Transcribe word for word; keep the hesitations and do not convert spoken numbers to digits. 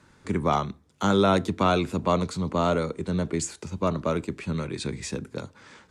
κρυβά. Αλλά και πάλι θα πάω να ξαναπάρω. Ήταν απίστευτο. Θα πάω να πάρω και πιο νωρίς, όχι σε έντεκα.